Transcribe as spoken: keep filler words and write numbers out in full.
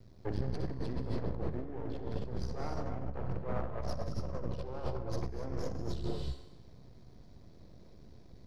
A gente acredita na teoria, a gente não sabe como a vacinação dos jovens, das crianças, das pessoas.